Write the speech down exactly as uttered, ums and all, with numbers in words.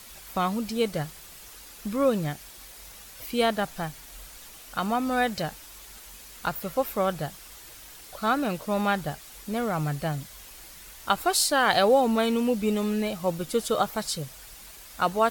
fahodie da, bronya, fiadapa, amamre da, afefoforo da, Kwame Nkrumah da, ne Ramadan. Afahye a ɛwɔ ɔman no mu binom ne Hobechocho afahyɛ, Aboa